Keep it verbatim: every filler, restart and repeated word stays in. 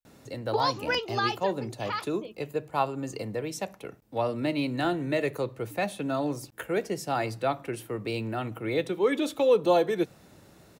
in the ligand, and we call them type two if the problem is in the receptor. While many non-medical professionals criticize doctors for being non-creative, or you just call it diabetes,